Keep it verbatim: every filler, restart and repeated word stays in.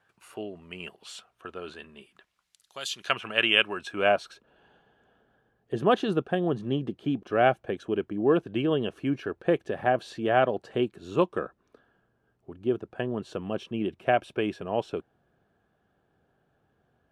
full meals for those in need. Question comes from Eddie Edwards, who asks, as much as the Penguins need to keep draft picks, would it be worth dealing a future pick to have Seattle take Zucker? Would give the Penguins some much-needed cap space and also